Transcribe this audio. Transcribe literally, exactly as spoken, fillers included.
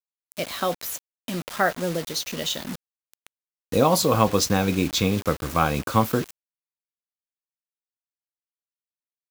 it helps impart religious tradition. They also help us navigate change by providing comfort,